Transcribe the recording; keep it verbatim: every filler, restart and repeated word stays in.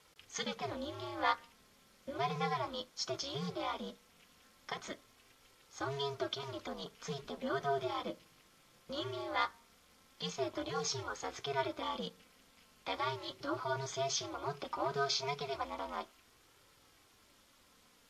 すべての人間は生まれながらにして自由であり、かつ尊厳と権利とについて平等である。人間は理性と良心を授けられてあり、互いに同胞の精神を持って行動しなければならない。